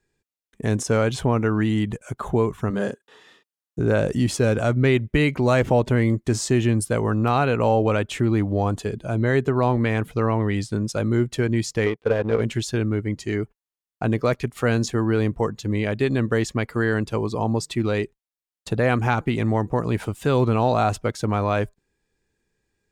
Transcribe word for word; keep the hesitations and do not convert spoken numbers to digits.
And so I just wanted to read a quote from it that you said, "I've made big life-altering decisions that were not at all what I truly wanted. I married the wrong man for the wrong reasons. I moved to a new state that I had no interest in moving to. I neglected friends who were really important to me. I didn't embrace my career until it was almost too late. Today I'm happy and, more importantly, fulfilled in all aspects of my life.